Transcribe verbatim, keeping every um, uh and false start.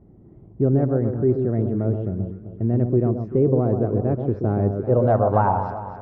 you'll never increase your range of motion. And then if we don't stabilize that with exercise, it'll never last.